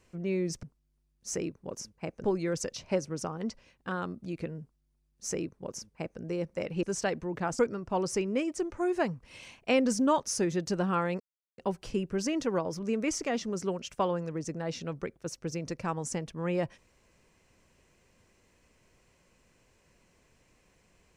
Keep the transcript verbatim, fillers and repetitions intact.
news, see what's happened. Paul Jurisic has resigned. Um, you can see what's happened there. That he, the state broadcast recruitment policy needs improving and is not suited to the hiring of key presenter roles. Well, the investigation was launched following the resignation of breakfast presenter Carmel Santamaria.